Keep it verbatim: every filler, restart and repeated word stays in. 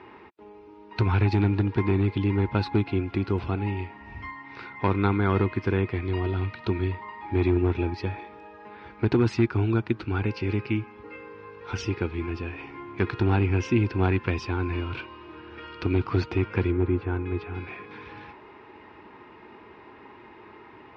तुम्हारे जन्मदिन पे देने के लिए मेरे पास कोई कीमती तोहफा नहीं है, और ना मैं औरों की तरह कहने वाला हूँ कि तुम्हें मेरी उम्र लग जाए। मैं तो बस ये कहूँगा कि तुम्हारे चेहरे की हंसी कभी न जाए, क्योंकि तुम्हारी हंसी ही तुम्हारी पहचान है, और तुम्हें खुश देख कर ही मेरी जान में जान है।